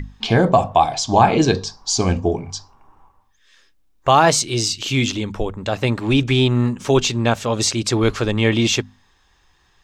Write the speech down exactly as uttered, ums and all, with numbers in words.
care about bias? Why is it so important? Bias is hugely important. I think we've been fortunate enough, obviously, to work for the Neuro Leadership